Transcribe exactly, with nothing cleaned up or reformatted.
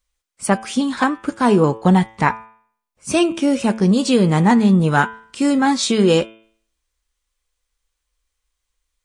作品頒布会を行った。せんきゅうひゃくにじゅうななねんにはきゅうまんしゅうへ